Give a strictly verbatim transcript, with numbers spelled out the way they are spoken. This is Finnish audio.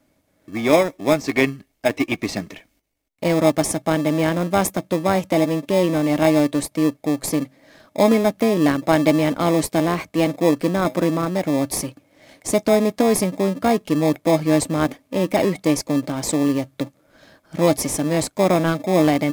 We are once again at the epicenter. Euroopassa pandemiaan on vastattu vaihtelevin keinoin ja rajoitustiukkuuksin. Omilla teillään pandemian alusta lähtien kulki naapurimaamme Ruotsi. Se toimi toisin kuin kaikki muut Pohjoismaat, eikä yhteiskuntaa suljettu. Ruotsissa myös koronaan kuolleiden